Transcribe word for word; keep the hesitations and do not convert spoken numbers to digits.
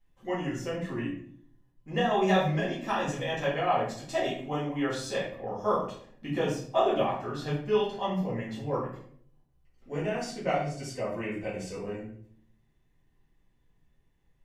twentieth century. Now we have many kinds of antibiotics to take when we are sick or hurt, because other doctors have built on Fleming's work. When asked about his discovery of penicillin,